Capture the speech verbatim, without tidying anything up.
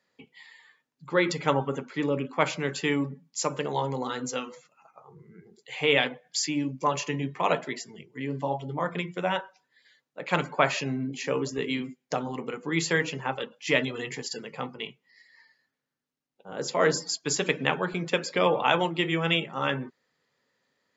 Great to come up with a preloaded question or two, something along the lines of, um, hey, I see you launched a new product recently. Were you involved in the marketing for that? That kind of question shows that you've done a little bit of research and have a genuine interest in the company. Uh, as far as specific networking tips go, I won't give you any. I'm